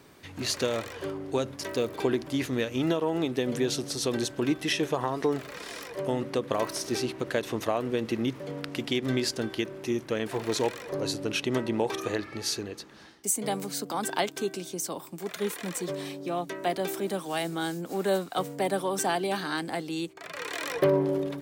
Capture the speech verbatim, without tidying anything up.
ist der Ort der kollektiven Erinnerung, in dem wir sozusagen das Politische verhandeln. Und da braucht es die Sichtbarkeit von Frauen. Wenn die nicht gegeben ist, dann geht die da einfach was ab. Also dann stimmen die Machtverhältnisse nicht. Das sind einfach so ganz alltägliche Sachen. Wo trifft man sich? Ja, bei der Frieda Reumann oder auf, bei der Rosalia Hahn Allee.